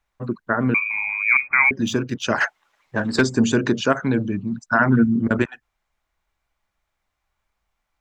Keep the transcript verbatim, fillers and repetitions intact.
برضه كنت عامل لشركة شحن، يعني سيستم شركة شحن بتتعامل ما بين.